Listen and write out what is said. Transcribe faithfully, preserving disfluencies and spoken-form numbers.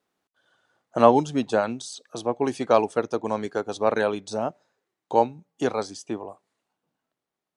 En alguns mitjans, es va qualificar l'oferta econòmica que es va realitzar com irresistible.